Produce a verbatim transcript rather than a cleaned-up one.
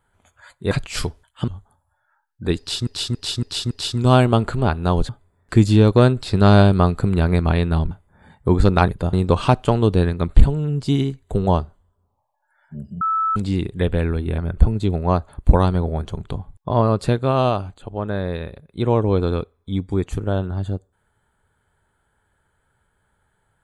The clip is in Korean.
예, 하추. 네, 진, 진, 진, 진, 진화할 만큼은 안 나오죠. 그 지역은 진화할 만큼 양이 많이 나오면 여기서 난이도 하 정도 되는 건 평지공원. 평지 레벨로 이해하면 평지공원, 보라매 공원 정도. 어, 제가 저번에 일월호에서 이 부에 출연하셨